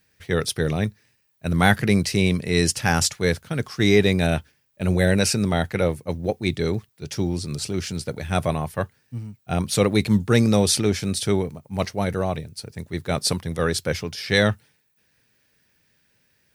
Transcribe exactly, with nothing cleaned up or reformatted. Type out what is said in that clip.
here at Spearline. And the marketing team is tasked with kind of creating a an awareness in the market of, of what we do, the tools and the solutions that we have on offer, mm-hmm. um, so that we can bring those solutions to a much wider audience. I think we've got something very special to share.